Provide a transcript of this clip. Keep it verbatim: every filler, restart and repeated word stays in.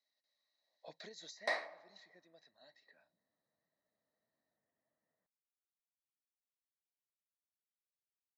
Ho preso sempre la verifica di matematica.